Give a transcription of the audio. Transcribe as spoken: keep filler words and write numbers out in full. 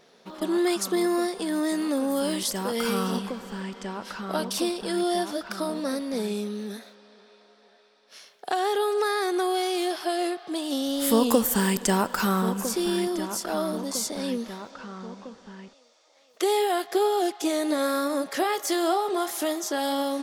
What makes me want you in the worst way? Why can't you ever call my name? I don't mind the way you hurt me. Vocalfy dot com. To you it's all the same. There I go again, I'll cry to all my friends out.